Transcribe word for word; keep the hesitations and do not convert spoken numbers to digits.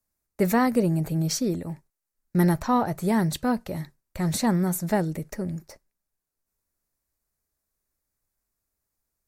Det väger ingenting i kilo, men att ha ett hjärnspöke kan kännas väldigt tungt.